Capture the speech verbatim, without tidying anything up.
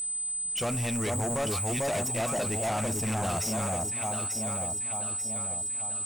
John Henry Hobart spielte als erster Dekan des Seminars.